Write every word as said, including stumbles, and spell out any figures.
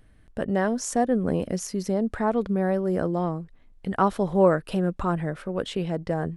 But now suddenly, as Suzanne prattled merrily along, an awful horror came upon her for what she had done.